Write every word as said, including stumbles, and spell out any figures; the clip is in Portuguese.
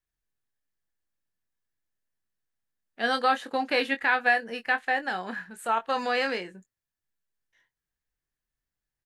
Eu não gosto com queijo e café, e café, não. Só a pamonha mesmo.